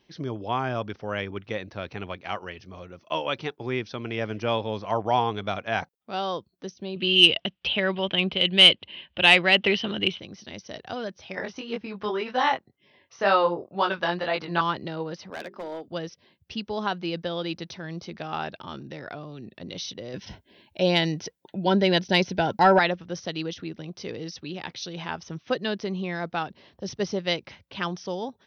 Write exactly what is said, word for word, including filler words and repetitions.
takes me a while before I would get into a kind of like outrage mode of, oh, I can't believe so many evangelicals are wrong about X. Well, this may be a terrible thing to admit, but I read through some of these things and I said, oh, that's heresy if you believe that. So one of them that I did not know was heretical was people have the ability to turn to God on their own initiative. And one thing that's nice about our write-up of the study, which we linked to, is we actually have some footnotes in here about the specific council